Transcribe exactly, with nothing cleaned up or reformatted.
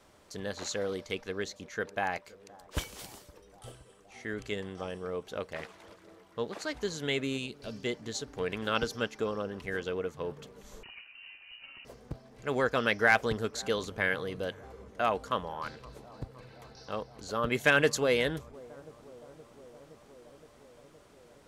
to necessarily take the risky trip back. Shuriken, vine ropes, okay. Well, it looks like this is maybe a bit disappointing. Not as much going on in here as I would have hoped. Gonna work on my grappling hook skills, apparently, but... Oh, come on. Oh, zombie found its way in.